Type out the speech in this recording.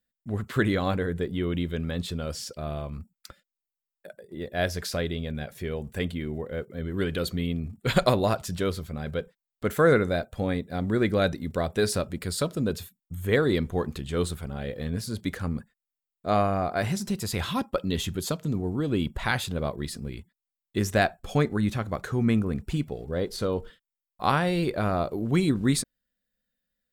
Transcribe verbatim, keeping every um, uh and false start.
we're pretty honored that you would even mention us um, as exciting in that field. Thank you. I mean, it really does mean a lot to Joseph and I. But but further to that point, I'm really glad that you brought this up, because something that's very important to Joseph and I, and this has become, uh, I hesitate to say hot button issue, but something that we're really passionate about recently, is that point where you talk about commingling people, right? So I, uh, we recently,